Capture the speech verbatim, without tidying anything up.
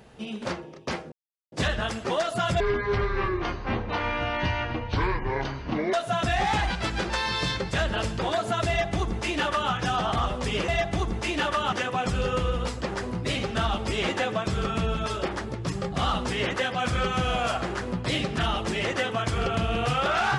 జనం కోసమే జనం కోసమే పుట్టినవాడా పేరే పుట్టినవాడెవరు నిన్న పేదెవరు ఆ పేదెవరు నిన్న పేదెవరు